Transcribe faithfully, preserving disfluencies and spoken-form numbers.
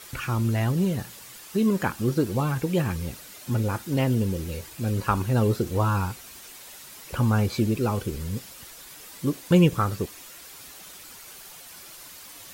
ทำแล้วเนี่ยเฮ้ยมันกลับรู้สึกว่าทุกอย่างเนี่ยมันรัดแน่นไปหมดเลยมันทำให้เรารู้สึกว่าทำไมชีวิตเราถึงไม่มีความสุข